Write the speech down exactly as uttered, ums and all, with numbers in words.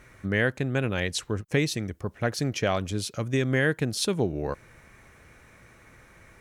American Mennonites were facing the perplexing challenges of the American Civil War.